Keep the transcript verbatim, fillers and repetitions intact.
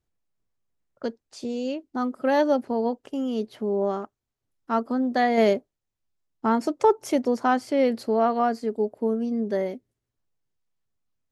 그치? 난 그래서 버거킹이 좋아. 아, 근데 맘스터치도 사실 좋아가지고 고민돼.